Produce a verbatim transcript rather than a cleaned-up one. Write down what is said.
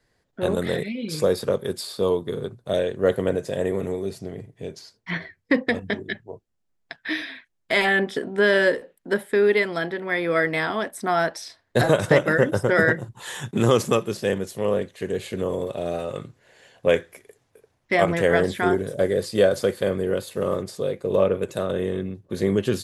and then they Okay. slice it up. It's so good. I recommend it to anyone who listens to me. It's unbelievable. And the the food in London where you are now, it's not as diverse or No, it's not the same. It's more like traditional, um, like family Ontarian food, restaurants. I guess. Yeah, it's like family restaurants, like a lot of Italian cuisine, which is